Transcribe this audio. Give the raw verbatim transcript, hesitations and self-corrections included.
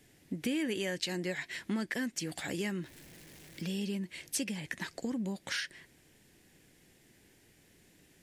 Дел елчандыр макант юқаям. Лерин тигайкнах курбокш.